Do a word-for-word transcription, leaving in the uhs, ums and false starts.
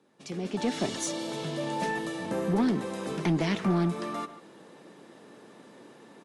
to make a difference. One, and that one